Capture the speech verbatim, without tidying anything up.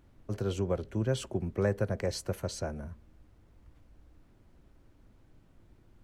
Altres obertures completen aquesta façana.